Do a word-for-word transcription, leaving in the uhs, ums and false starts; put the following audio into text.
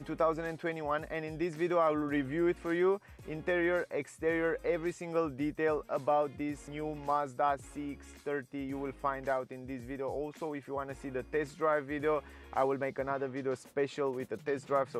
two thousand twenty-one, and in this video I will review it for you, interior, exterior, every single detail about this new Mazda C X thirty you will find out in this video. Also, if you want to see the test drive video, I will make another video special with the test drive, so